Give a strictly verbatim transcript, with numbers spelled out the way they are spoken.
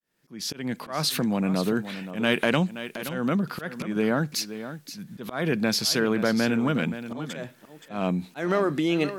sitting across from one another, and I, I don't, if I remember correctly, they aren't divided necessarily by men and women. Okay. Um, I remember being in